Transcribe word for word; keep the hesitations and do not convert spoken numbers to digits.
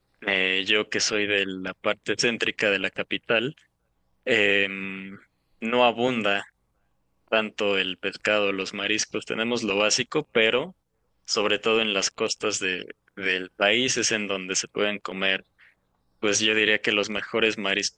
Eh, yo que soy de la parte céntrica de la capital, em, no abunda tanto el pescado, los mariscos. Tenemos lo básico, pero sobre todo en las costas de, del país es en donde se pueden comer, pues yo diría que los mejores mariscos